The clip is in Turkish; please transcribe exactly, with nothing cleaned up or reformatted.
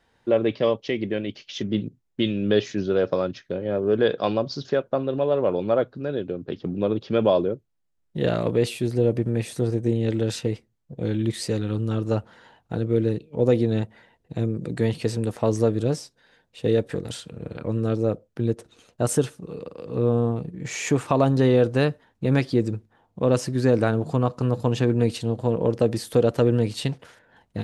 Nerede kebapçıya gidiyorsun, iki kişi bin, bin beş yüz liraya falan çıkıyor. Ya böyle anlamsız fiyatlandırmalar var. Onlar hakkında ne diyorsun peki? Bunları da kime bağlıyor? Ya o beş yüz lira bin beş yüz lira dediğin yerler şey öyle lüks yerler, onlar da hani böyle, o da yine hem genç kesimde fazla biraz şey yapıyorlar. Ee, Onlar da millet ya sırf e, şu falanca yerde yemek yedim, orası güzeldi, hani bu konu hakkında konuşabilmek için, o konu- orada bir story atabilmek için, yani